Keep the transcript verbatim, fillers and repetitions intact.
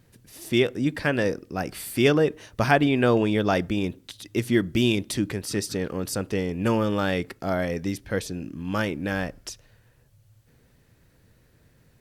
feel, you kind of like feel it, but how do you know when you're like being, if you're being too consistent on something, knowing like, all right, this person might not